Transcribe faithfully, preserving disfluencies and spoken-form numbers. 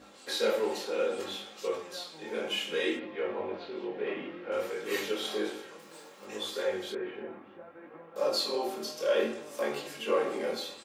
Several turns, but eventually your monitor will be perfectly adjusted and will stay in position. That's all for today. Thank you for joining us.